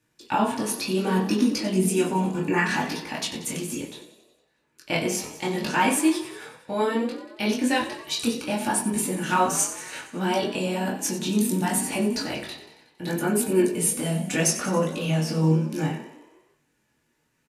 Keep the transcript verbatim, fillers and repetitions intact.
auf das Thema Digitalisierung und Nachhaltigkeit spezialisiert. Er ist Ende dreißig und ehrlich gesagt sticht er fast ein bisschen raus, weil er zu Jeans ein weißes Hemd trägt. Und ansonsten ist der Dresscode eher so, naja,